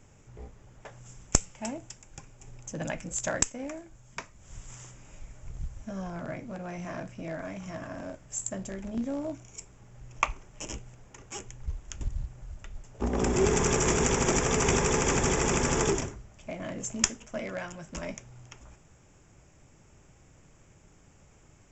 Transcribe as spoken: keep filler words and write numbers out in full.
Okay, so then I can start there. All right, what do I have here? I have centered needle. Okay, and I just need to play around with my